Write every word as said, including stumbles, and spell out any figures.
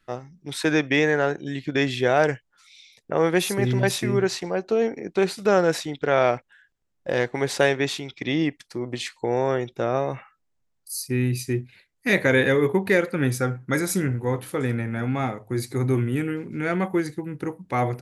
no C D B, né, na liquidez diária. É um investimento Sim, mais seguro, sim. assim, mas eu tô, eu tô estudando, assim, pra é, começar a investir em cripto, Bitcoin e tal. Sei, sei. É, cara, é o que eu quero também, sabe? Mas assim, igual eu te falei, né? Não é uma coisa que eu domino, não é uma coisa que eu me preocupava